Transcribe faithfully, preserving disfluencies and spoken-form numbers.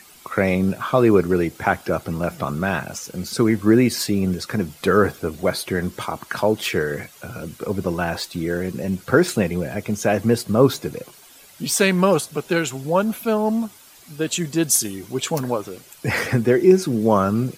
Crane, Hollywood really packed up and left en masse. And so we've really seen this kind of dearth of Western pop culture uh, over the last year. And, and personally, anyway, I can say I've missed most of it. You say most, but there's one film that you did see. Which one was it? There is one.